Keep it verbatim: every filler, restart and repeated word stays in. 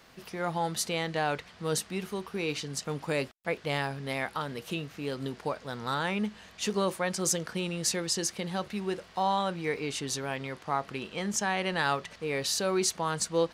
Make your home stand out. The most beautiful creations from Craig right down there on the Kingfield-New Portland line. Sugarloaf Rentals and Cleaning Services can help you with all of your issues around your property, inside and out. They are so responsible.